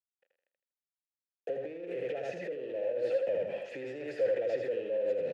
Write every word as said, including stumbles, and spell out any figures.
obey classical laws of physics or classical laws of